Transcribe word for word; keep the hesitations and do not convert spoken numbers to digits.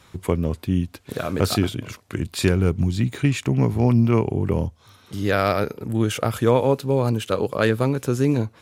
ja, spezielle Musikrichtungen wunde oder ja wo ich ach ja Ort war han ich da auch Eiwange zu singen